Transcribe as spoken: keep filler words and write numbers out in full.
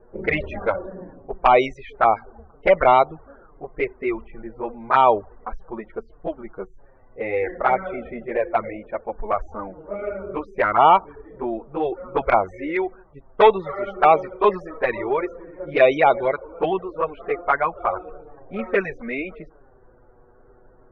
crítica. O país está quebrado, o P T utilizou mal as políticas públicas é, para atingir diretamente a população do Ceará, do, do, do Brasil, de todos os estados, de todos os interiores, e aí agora todos vamos ter que pagar o pato. Infelizmente,